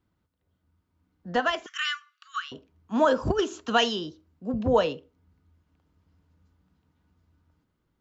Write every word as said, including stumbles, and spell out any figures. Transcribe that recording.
давай сыграем в бой мой хуй с твоей губой